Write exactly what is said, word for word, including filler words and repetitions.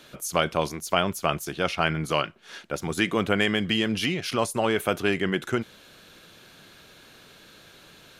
zweitausendzweiundzwanzig erscheinen sollen. Das Musikunternehmen B M G schloss neue Verträge mit Künstlern